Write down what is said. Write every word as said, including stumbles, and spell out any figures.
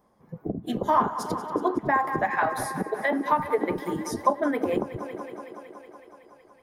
He paused, looked back at the house, but then pocketed the keys, opened the gate,